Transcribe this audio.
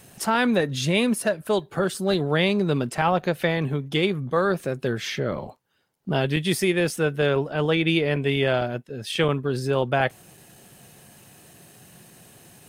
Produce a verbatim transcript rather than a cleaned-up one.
time that James Hetfield personally rang the Metallica fan who gave birth at their show. Now, did you see this? That the a lady and the, uh, the show in Brazil back